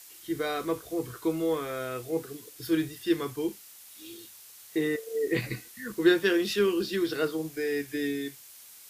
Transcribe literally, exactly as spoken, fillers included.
qui va m'apprendre comment euh, rendre, solidifier ma peau. Et on vient faire une chirurgie où je rajoute des, des,